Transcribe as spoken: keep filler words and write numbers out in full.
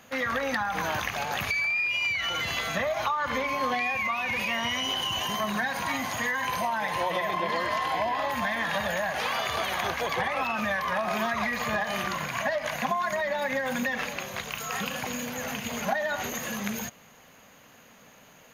The arena. They are being led by the gang from Resting Spirit Clyde. Oh, oh man, look at that. Hang on there, girls. We're not used to that. Hey, come on right out here in the middle. Right up.